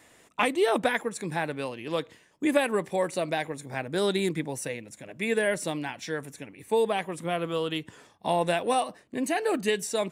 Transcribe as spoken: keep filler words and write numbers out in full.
idea of backwards compatibility. Look, we've had reports on backwards compatibility and people saying it's going to be there. So I'm not sure if it's going to be full backwards compatibility, all that. Well, Nintendo did something